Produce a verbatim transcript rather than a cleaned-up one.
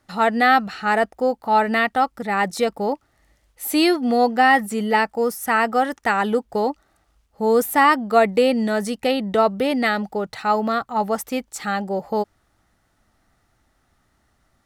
झरना भारतको कर्नाटक राज्यको शिवमोग्गा जिल्लाको सागर तालुकको होसागड्डे नजिकै डब्बे नामको ठाउँमा अवस्थित छाँगो हो।